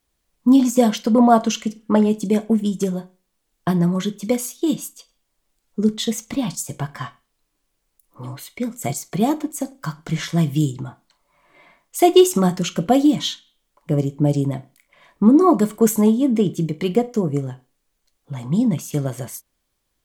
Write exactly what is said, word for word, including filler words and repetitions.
Нельзя, чтобы матушка моя тебя увидела. Она может тебя съесть. Лучше спрячься пока». Не успел царь спрятаться, как пришла ведьма. «Садись, матушка, поешь», — говорит Марина. «Много вкусной еды тебе приготовила». Ламина села за стол.